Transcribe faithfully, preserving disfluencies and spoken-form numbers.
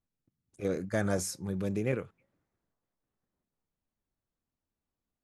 eh, ganas muy buen dinero.